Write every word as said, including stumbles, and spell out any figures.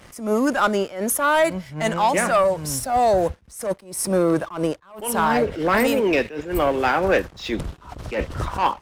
smooth on the inside mm-hmm. and also yeah. so silky smooth on the outside. Well, lining I mean, it doesn't allow it to get caught.